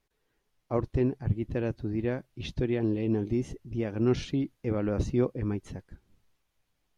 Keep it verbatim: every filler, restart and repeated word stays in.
Aurten argitaratu dira historian lehen aldiz diagnosi-ebaluazio emaitzak.